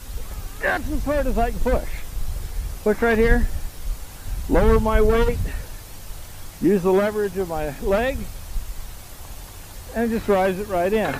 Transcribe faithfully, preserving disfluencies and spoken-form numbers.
That's as hard as I can push. Push right here, lower my weight, use the leverage of my leg, and just drives it right in.